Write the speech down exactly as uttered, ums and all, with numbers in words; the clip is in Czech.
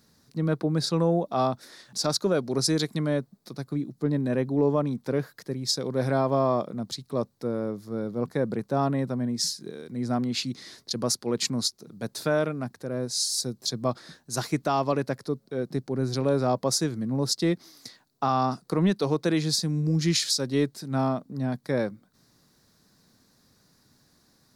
řekněme, pomyslnou a sázkové burzy, řekněme, je to takový úplně neregulovaný trh, který se odehrává například v Velké Británii, tam je nej, nejznámější třeba společnost Betfair, na které se třeba zachytávaly takto ty podezřelé zápasy v minulosti. A kromě toho tedy, že si můžeš vsadit na nějaké